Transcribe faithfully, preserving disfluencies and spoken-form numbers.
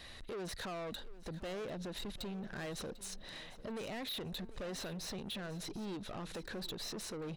It was called The Bay of the Fifteen Islets, and the action took place on Saint John's Eve off the coast of Sicily.